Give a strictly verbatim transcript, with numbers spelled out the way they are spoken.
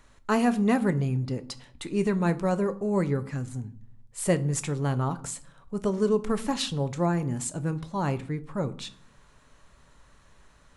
"I have never named it to either my brother or your cousin," said Mister Lennox, with a little professional dryness of implied reproach.